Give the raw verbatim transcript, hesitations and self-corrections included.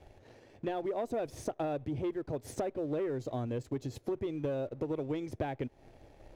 Now, we also have uh, behavior called cycle layers on this, which is flipping the, the little wings back and